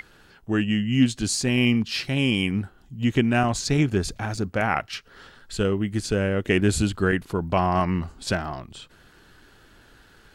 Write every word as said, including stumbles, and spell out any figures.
where you use the same chain, you can now save this as a batch. So we could say, okay, this is great for bomb sounds.